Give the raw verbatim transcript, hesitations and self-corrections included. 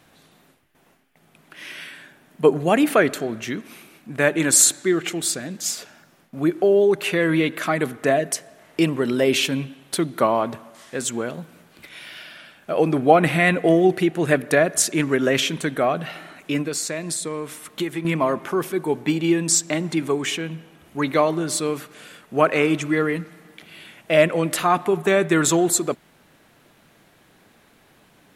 But what if I told you that in a spiritual sense, we all carry a kind of debt in relation to God as well? On the one hand, all people have debts in relation to God in the sense of giving Him our perfect obedience and devotion, regardless of what age we are in. And on top of that, there's also the